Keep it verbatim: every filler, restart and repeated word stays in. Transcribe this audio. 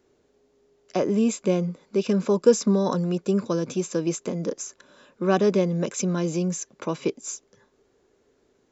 at least then they can focus more on meeting quality service standards rather than maximising profits